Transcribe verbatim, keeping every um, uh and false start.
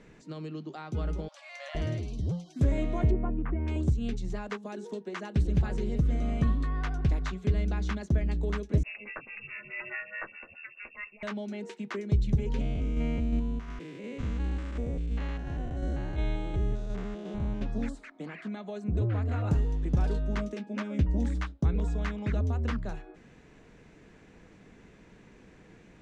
Senão me iludo agora com vem, pode pá que tem. Cientizado, vários for pesado sem fazer refém. Já tive lá embaixo, minhas pernas correu pra é momentos que permite ver quem impulso. Pena que minha voz não deu pra calar. Preparo por um tempo meu impulso, mas meu sonho não dá pra trancar.